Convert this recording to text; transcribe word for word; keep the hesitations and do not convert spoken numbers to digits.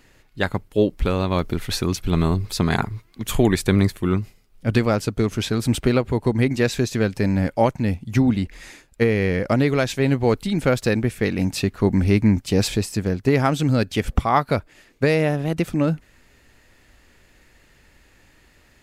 Jakob Bro-plader, hvor Bill Frisell spiller med, som er utrolig stemningsfulde. Og det var altså Bill Frisell, som spiller på Copenhagen Jazz Festival den ottende juli. Øh, og Nikolaj Svenneborg, din første anbefaling til Copenhagen Jazz Festival, det er ham, som hedder Jeff Parker. Hvad er, hvad er det for noget?